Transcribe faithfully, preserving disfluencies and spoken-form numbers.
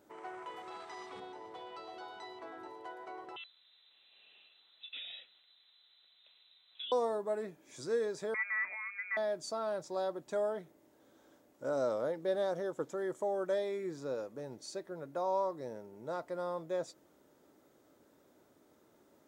Hello everybody, Shazzy here at Science Laboratory. Uh, I ain't been out here for three or four days, uh, been sicker than a dog and knocking on desk.